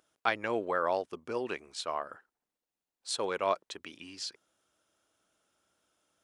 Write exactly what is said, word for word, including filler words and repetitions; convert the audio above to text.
I know where all the buildings are, so it ought to be easy.